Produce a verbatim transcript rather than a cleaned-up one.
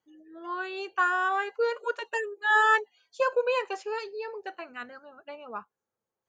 โอ๊ย ตาย เพื่อนกูจะแต่งงาน เชี่ย กูไม่อยากจะเชื่อ ไอ้เหี้ย มึงจะแต่งงานได้ไง ได้ไงวะ?